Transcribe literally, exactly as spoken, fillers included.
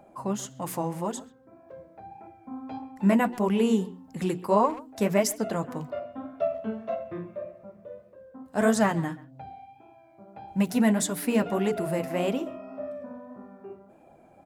ο φόβος, με ένα πολύ γλυκό και ευαίσθητο τρόπο. Ροζάνα, με κείμενο Σοφία Πολίτου Βερβέρη